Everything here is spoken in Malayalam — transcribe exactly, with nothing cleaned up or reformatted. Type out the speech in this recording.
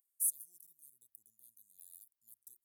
സഹോദരിമാരുടെ കുടുംബാംഗങ്ങളായ മറ്റ്